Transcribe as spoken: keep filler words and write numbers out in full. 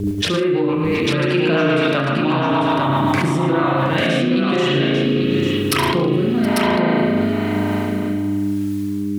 Чоловік Божий, батьки кажуть, там, там, зібрали речі і пішли. Хто винен, хто